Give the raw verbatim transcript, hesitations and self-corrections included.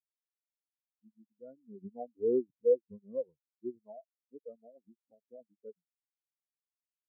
Il y gagne de nombreuses places d'honneur, devenant notamment vice-champion d'Italie.